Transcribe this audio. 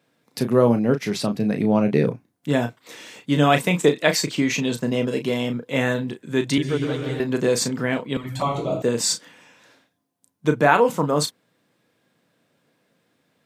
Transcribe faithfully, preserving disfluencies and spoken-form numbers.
to grow and nurture something that you want to do. Yeah. You know, I think that execution is the name of the game. And the deeper that I get into this, and Grant, you know, we've talked about this, the battle for most